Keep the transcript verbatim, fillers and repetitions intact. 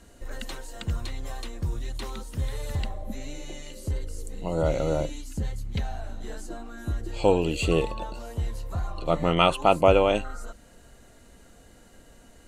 Alright, alright. Holy shit. You like my mouse pad, by the way?